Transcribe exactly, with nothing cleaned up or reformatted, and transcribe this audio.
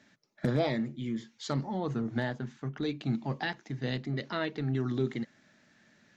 Then use some other method for clicking or activating the item you're looking at.